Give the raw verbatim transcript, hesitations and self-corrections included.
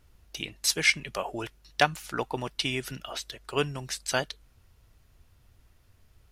Die inzwischen überholten Dampflokomotiven aus der Gründungszeit